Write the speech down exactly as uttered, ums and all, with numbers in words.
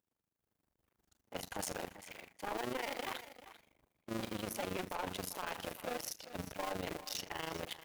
It's possible. So I wonder, you say you about to start your first employment, uh, which